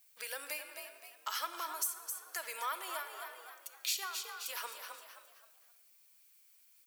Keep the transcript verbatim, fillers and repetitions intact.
विलम्बे अहं मम विमानयानं त्यक्ष्याम्यहम्।